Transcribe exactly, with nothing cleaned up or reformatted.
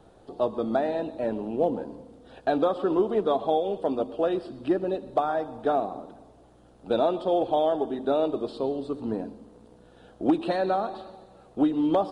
of the man and woman, and thus removing the home from the place given it by God, then untold harm will be done to the souls of men. We cannot, we must